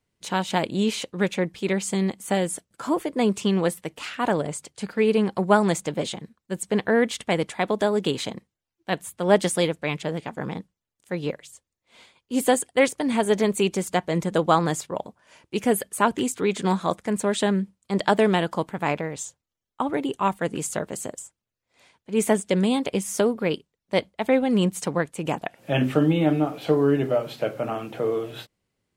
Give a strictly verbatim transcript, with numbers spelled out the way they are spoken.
Chashaish Richard Peterson says COVID nineteen was the catalyst to creating a wellness division that's been urged by the tribal delegation, that's the legislative branch of the government, for years. He says there's been hesitancy to step into the wellness role because Southeast Regional Health Consortium and other medical providers already offer these services. But he says demand is so great that everyone needs to work together. And for me, I'm not so worried about stepping on toes.